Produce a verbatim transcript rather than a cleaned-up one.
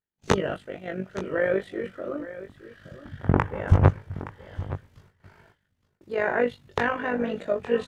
Get off my hand from the railway series, probably. Yeah. Yeah. Yeah, I, just, I don't have many coaches